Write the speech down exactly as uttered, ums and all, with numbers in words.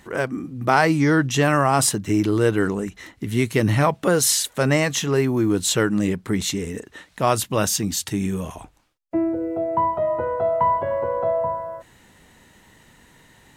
um, by your generosity, literally. If you can help us financially, we would certainly appreciate it. God's blessings to you all.